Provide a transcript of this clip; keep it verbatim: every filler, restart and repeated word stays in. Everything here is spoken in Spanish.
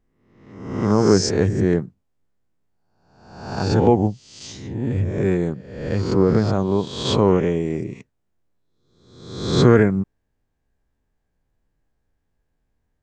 No, pues, este, hace poco, este, estuve pensando sobre, sobre